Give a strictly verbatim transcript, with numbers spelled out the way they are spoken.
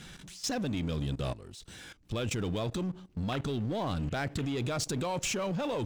seventy million dollars. Pleasure to welcome Michael Whan back to the Augusta Golf Show. Hello,